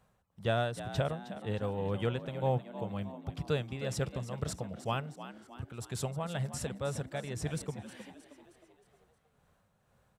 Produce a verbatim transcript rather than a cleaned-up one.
ya escucharon, pero yo le tengo como un poquito de envidia a ciertos nombres como Juan, porque los que son Juan la gente se le puede acercar y decirles como,